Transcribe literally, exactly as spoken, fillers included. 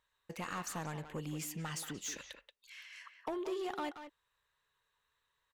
افسران پلیس مسدود شد. عمده آن